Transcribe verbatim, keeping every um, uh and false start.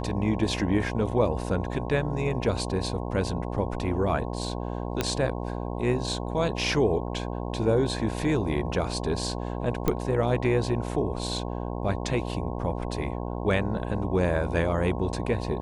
reject a new distribution of wealth and condemn the injustice of present property rights. The step is quite short to those who feel the injustice and put their ideas in force by taking property when and where they are able to get it.